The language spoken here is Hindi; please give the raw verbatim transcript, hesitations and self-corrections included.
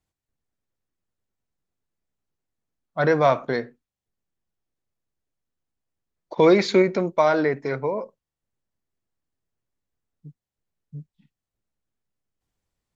अरे बाप रे। खोई सुई तुम पाल लेते हो।